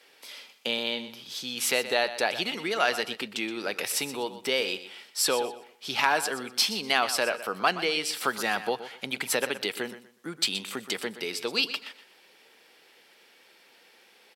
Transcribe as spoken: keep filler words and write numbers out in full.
And he said that uh, he didn't realize that he could do like a single day. So he has a routine now set up for Mondays, for example, and you can set up a different routine for different days of the week.